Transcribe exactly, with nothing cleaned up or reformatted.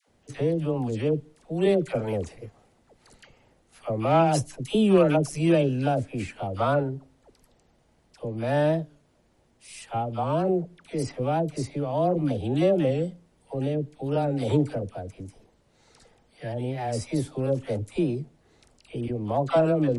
थे जो मुझे पूरे करने थे। फमा अस्ततीउ अन अक़ज़िया इल्ला फ़ी शाबान, तो मैं शाबान के सिवा किसी और महीने में उन्हें पूरा नहीं कर पाती थी। यानी ऐसी सूरत रहती कि ये मौका न मिल